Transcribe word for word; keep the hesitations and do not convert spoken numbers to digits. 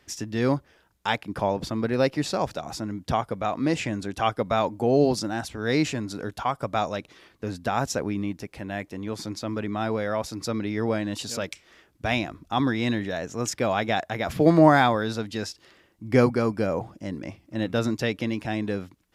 to do, I can call up somebody like yourself, Dawson, and talk about missions or talk about goals and aspirations or talk about like those dots that we need to connect. And you'll send somebody my way or I'll send somebody your way. And it's just yep. like, bam, I'm re-energized. Let's go. I got, I got four more hours of just go, go, go in me. And it doesn't take any kind of